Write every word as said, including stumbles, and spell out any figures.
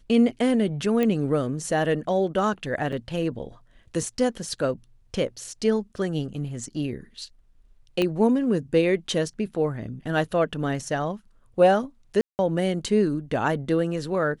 In an adjoining room sat an old doctor at a table, the stethoscope tip still clinging in his ears. A woman with bared chest before him, and I thought to myself, well, this old man, too, died doing his work.